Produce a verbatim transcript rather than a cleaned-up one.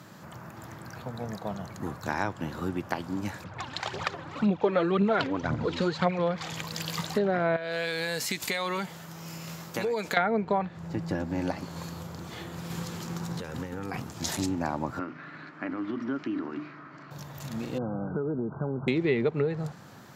Không có một con nào. Đồ cá học này hơi bị tanh nha. Một con nào luôn à? Ôi chơi xong rồi. Thế là xịt keo thôi. Chắc... mỗi con cá con con. Chứ trời mê lạnh. Trời mê nó lạnh. Hay như nào mà không? Hay nó rút nước đi rồi. Nghĩ là... thôi để xong tí về gấp lưới thôi.